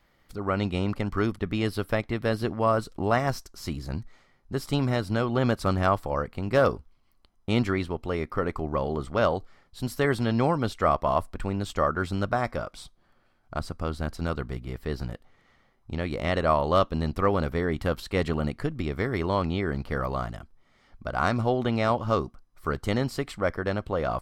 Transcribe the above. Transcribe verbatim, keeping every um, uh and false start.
If the running game can prove to be as effective as it was last season, this team has no limits on how far it can go. Injuries will play a critical role as well, since there's an enormous drop-off between the starters and the backups. I suppose that's another big if, isn't it? You know, you add it all up and then throw in a very tough schedule, and it could be a very long year in Carolina. But I'm holding out hope for a ten and six record and a playoff